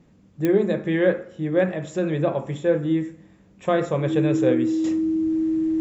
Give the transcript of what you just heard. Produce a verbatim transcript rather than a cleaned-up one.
during that period he went absent without official leave thrice for National Service